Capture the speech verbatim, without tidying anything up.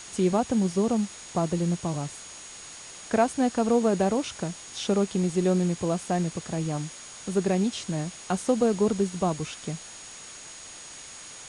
витиеватым узором падали на палас. Красная ковровая дорожка с широкими зелеными полосами по краям, заграничная, особая гордость бабушки.